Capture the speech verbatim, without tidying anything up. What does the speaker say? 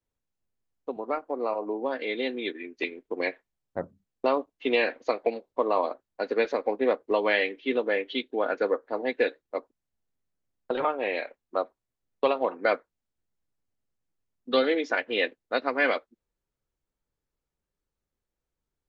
สมมติว่าคนเรารู้ว่าเอเลี่ยนมีอยู่จริงๆถูกไหมครับแล้วทีเนี้ยสังคมคนเราอ่ะอาจจะเป็นสังคมที่แบบระแวงขี้ระแวงขี้กลัวอาจจะแบบทำให้เกิดแบบเขาเรียกว่าไงอ่ะแบบโกลาหลแบบโดยไม่มีสาเหตุแล้วทำให้แบบ